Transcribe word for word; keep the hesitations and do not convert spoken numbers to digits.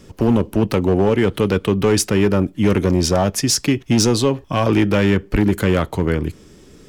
puno puta govorio to da je to doista jedan i organizacijski izazov, ali da je prilika jako velika.